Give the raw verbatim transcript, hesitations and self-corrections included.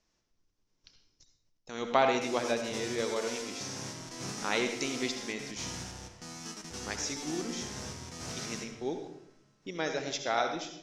Então eu parei de guardar dinheiro e agora eu invisto. Aí tem investimentos mais seguros, que rendem pouco, e mais arriscados,